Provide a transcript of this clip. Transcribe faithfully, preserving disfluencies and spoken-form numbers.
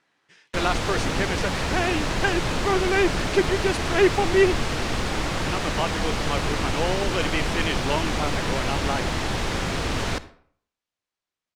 The last person came and said, hey, hey, Brother Leif, can you just pray for me? And I'm about to go to my room and already been finished long time ago, and I'm like,